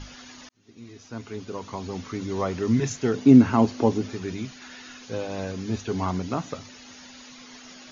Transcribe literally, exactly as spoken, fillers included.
Sempre Interacom's own preview writer, Mister In-House Positivity, uh, Mister Mohammed Nasser.